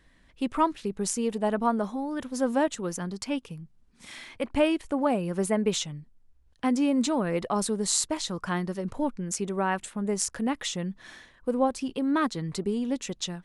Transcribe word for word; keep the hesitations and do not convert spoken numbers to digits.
He promptly perceived that upon the whole it was a virtuous undertaking. It paved the way of his ambition, and he enjoyed also the special kind of importance he derived from this connection with what he imagined to be literature.